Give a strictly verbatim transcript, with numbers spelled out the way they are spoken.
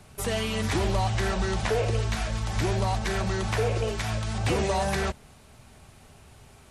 Saying, will I am in Britney? Will I am in Britney? Will I am